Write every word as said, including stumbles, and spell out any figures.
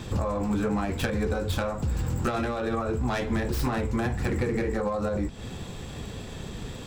आ, मुझे माइक चाहिए था अच्छा, पुराने वाले माइक में इस माइक में खर खर करके आवाज़ आ रही थी।